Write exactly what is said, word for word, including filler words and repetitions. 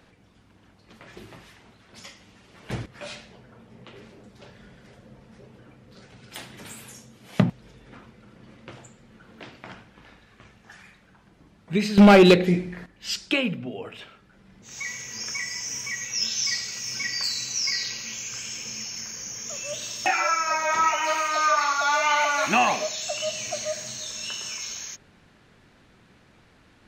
This is my electric skateboard. No!